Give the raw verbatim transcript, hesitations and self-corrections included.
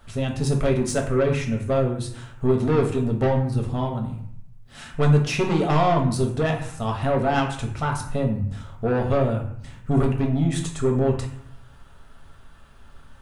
the anticipated separation of those who had lived in the bonds of harmony. When the chilly arms of death are held out to clasp him or her who had been used to a more